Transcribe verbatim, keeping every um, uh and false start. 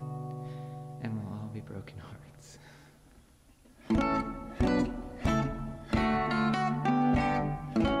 and we'll all be broken hearts.